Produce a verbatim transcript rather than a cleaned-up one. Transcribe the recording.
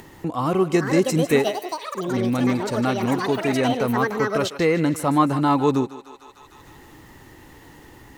ಆರೋಗ್ಯದ್ದೇ ಚಿಂತೆ. ನಿಮ್ಮನ್ನ ನೀವು ಚೆನ್ನಾಗಿ ನೋಡ್ಕೋತೀವಿ ಅಂತ ಮಾತು ಕೊಟ್ರಷ್ಟೇ ನಂಗೆ ಸಮಾಧಾನ ಆಗೋದು.